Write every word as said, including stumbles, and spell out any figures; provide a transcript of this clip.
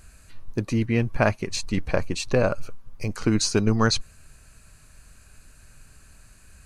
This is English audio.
The Debian package dpkgdev includes the numerous